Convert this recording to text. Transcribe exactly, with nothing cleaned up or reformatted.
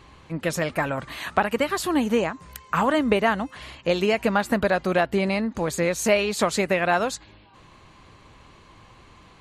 que es el calor. Para que te hagas una idea, ahora en verano, el día que más temperatura tienen pues es seis o siete grados.